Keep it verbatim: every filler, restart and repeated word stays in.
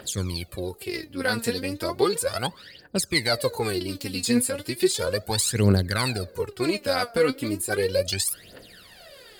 su Mipu, che durante l'evento a Bolzano ha spiegato come l'intelligenza artificiale può essere una grande opportunità per ottimizzare la gestione